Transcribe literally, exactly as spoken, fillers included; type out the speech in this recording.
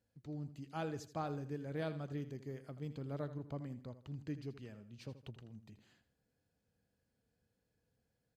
punti alle spalle del Real Madrid, che ha vinto il raggruppamento a punteggio pieno, diciotto punti.